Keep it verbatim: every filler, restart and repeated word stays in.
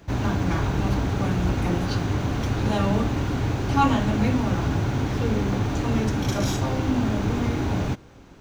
หนักหนาพอสมควรเหมือนกันค่ะแล้วเท่านั้นมันไม่พอคือทำไมถึงกับต้องมาด้วย